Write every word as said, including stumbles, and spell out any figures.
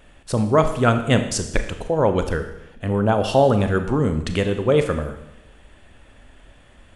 Some rough young imps had picked a quarrel with her, and were now hauling at her broom to get it away from her.